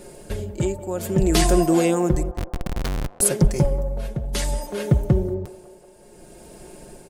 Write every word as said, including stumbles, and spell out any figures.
एक वर्ष में न्यूनतम दो एवं अधिक सकते हैं।